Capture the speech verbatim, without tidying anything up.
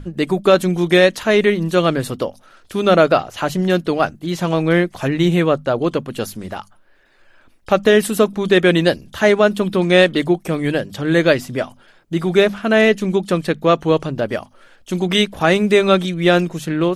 미국과 중국의 차이를 인정하면서도 두 나라가 사십 년 동안 이 상황을 관리해왔다고 덧붙였습니다. 파텔 수석 부대변인은 타이완 총통의 미국 경유는 전례가 있으며 미국의 하나의 중국 정책과 부합한다며 중국이 과잉 대응하기 위한 구실로